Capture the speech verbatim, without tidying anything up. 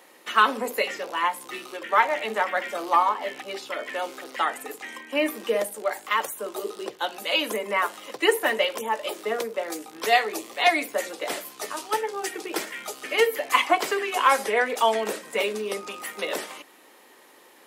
conversation last week with writer and director Law and his short film Catharsis. His guests were absolutely amazing. Now, this Sunday we have a very, very, very, very special guest. I wonder who it could be. It's actually our very own Damian B. Smith.